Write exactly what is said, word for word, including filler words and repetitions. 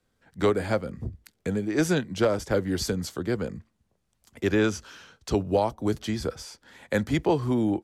go to heaven. And it isn't just have your sins forgiven. It is to walk with Jesus. And people who